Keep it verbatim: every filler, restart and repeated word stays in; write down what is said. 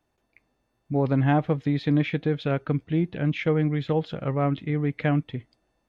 More than half of these initiatives are complete and showing results around Erie County.